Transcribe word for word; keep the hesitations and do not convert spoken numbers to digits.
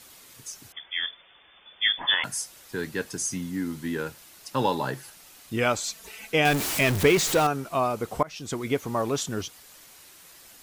It's nice to get to see you via Telelife. Yes, and and based on uh, the questions that we get from our listeners,